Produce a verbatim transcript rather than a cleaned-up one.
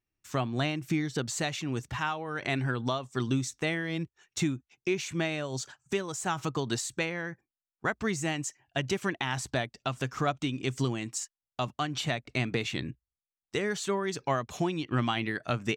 From Lanfear's obsession with power and her love for Lews Therin to Ishmael's philosophical despair, represents a different aspect of the corrupting influence of unchecked ambition. Their stories are a poignant reminder of the